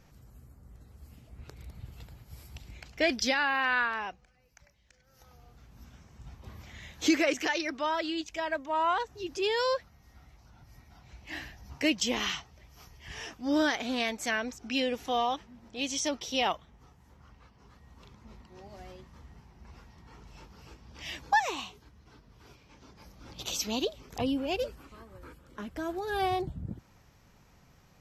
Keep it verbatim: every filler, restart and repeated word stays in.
Good job. You guys got your ball? You each got a ball? You do? Good job. What handsomes. Beautiful. You guys are so cute. Oh boy. What? You guys ready? Are you ready? I got one.